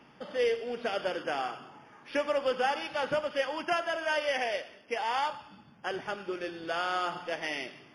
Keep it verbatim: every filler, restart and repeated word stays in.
से ऊंचा दर्जा, शुक्रगुजारी का सबसे ऊंचा दर्जा यह है कि आप अल्हम्दुलिल्लाह कहें।